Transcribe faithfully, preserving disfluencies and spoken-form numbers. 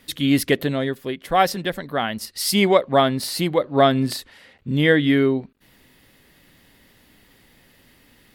skis, get to know your fleet, try some different grinds, see what runs, see what runs near you.